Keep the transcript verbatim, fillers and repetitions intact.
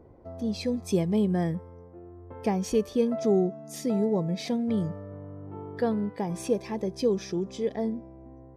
弟兄姐妹们，感谢天主赐予我们生命，更感谢他的救赎之恩。